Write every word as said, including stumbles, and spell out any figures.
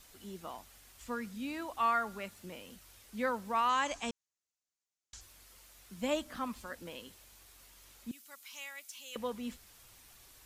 evil, for you are with me. Your rod and they comfort me. You prepare a table before